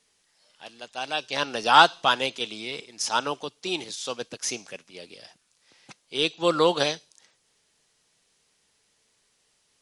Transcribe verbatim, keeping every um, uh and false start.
अल्लाह ताला के यहाँ नजात पाने के लिए इंसानों को तीन हिस्सों में तकसीम कर दिया गया है। एक वो लोग हैं